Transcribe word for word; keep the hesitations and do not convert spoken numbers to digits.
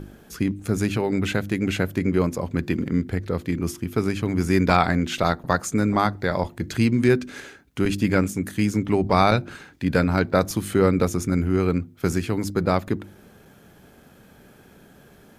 Industrieversicherungen beschäftigen, beschäftigen wir uns auch mit dem Impact auf die Industrieversicherung. Wir sehen da einen stark wachsenden Markt, der auch getrieben wird durch die ganzen Krisen global, die dann halt dazu führen, dass es einen höheren Versicherungsbedarf gibt.